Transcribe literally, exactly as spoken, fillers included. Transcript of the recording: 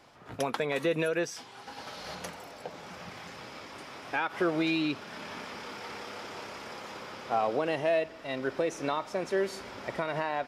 One thing I did notice, after we uh, went ahead and replaced the knock sensors, I kind of have